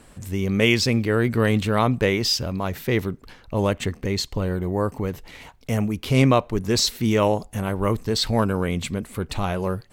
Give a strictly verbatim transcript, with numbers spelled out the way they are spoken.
the amazing Gary Granger on bass, uh, my favorite electric bass player to work with. And we came up with this feel, and I wrote this horn arrangement for Tyler.